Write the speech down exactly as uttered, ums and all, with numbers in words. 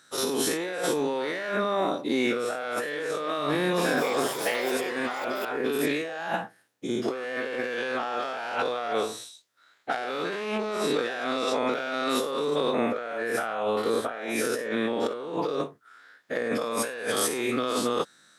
Rusia, su gobierno y los Estados Unidos eligen la publicidad y pueden matar a los, a los gringos, pues ya no compran a nosotros, compran a otros países el mismo producto. Entonces, sí, no, no,